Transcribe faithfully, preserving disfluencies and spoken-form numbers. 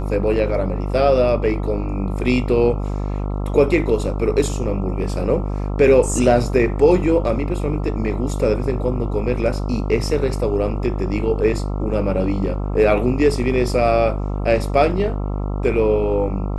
cebolla caramelizada, bacon frito, cualquier cosa, pero eso es una hamburguesa, ¿no? Pero sí. Las de pollo, a mí personalmente me gusta de vez en cuando comerlas, y ese restaurante, te digo, es una maravilla. Eh, algún día si vienes a, a España, te lo...